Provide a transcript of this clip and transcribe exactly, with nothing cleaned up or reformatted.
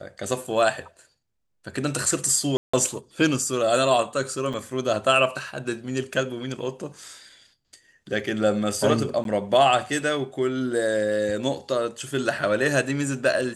كصف واحد. فكده انت خسرت الصورة اصلا. فين الصورة؟ انا لو اعطيتك صورة مفرودة هتعرف تحدد مين الكلب ومين القطة. لكن لما الصورة ايوه. تبقى مربعة كده وكل آه، نقطة تشوف اللي حواليها، دي ميزة بقى